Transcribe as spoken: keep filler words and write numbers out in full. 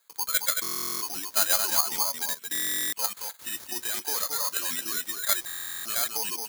potrebbe portare a domani, tanto si discute ancora però delle misure fiscali. Secondo